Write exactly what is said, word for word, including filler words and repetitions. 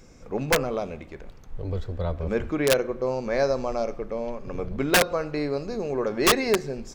ரொம்ப நல்லா நடிக்கிறேன், ரொம்ப சூப்பராக. மெர்க்குரியாக இருக்கட்டும், மேதமானா இருக்கட்டும், நம்ம பில்லா பாண்டி வந்து இவங்களோட வேரியேஷன்ஸ்